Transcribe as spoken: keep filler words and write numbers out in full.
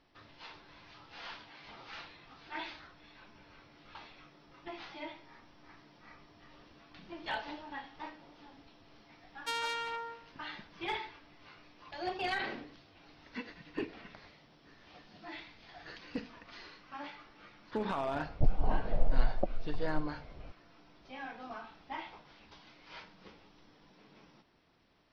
来，来起来，用脚伸出来，来，啊啊，起来，有问题了。来，好了。不跑了。啊，就这样吧。剪耳朵毛，来。